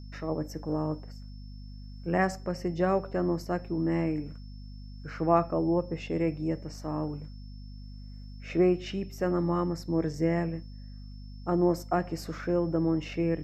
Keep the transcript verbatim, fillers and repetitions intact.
šau atsiklaupęs. Leisk pasidžiaugti nuosakių meilį, iš vakalo piešė regėtą saulę. Šveit šypsena mamas morzelė, anos akis sušildamon širdį.